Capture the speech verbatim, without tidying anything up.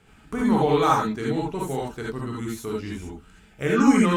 primo collante molto forte è proprio Cristo Gesù, e lui non